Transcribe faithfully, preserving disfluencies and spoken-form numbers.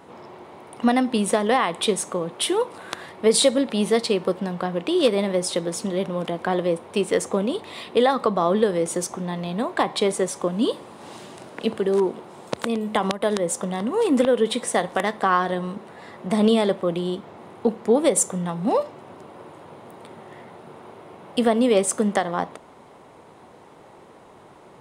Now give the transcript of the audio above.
మనం పిజ్జాలో యాడ్ చేసుకోవచ్చు. Vegetable pizza చేయబోతున్నాం కాబట్టి ఏదైనా వెజిటబుల్స్ని రెండు మూడు రకాలు వే తీసేసుకొని ఇలా ఒక బౌల్లో వేసేసుకున్నాను. నేను కట్ చేసేసుకొని ఇప్పుడు నేను టమాటాలు వేసుకున్నాను. ఇందులో రుచికి సరిపడా కారం, ధనియాల పొడి, ఉప్పు వేసుకున్నాము. ఇవన్నీ వేసుకున్న తర్వాత